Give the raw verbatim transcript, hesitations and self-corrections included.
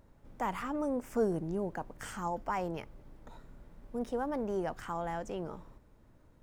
แต่ถ้ามึงฝืนอยู่กับเขาไปเนี่ยมึงคิดว่ามันดีกับเขาแล้วจริงเหรอ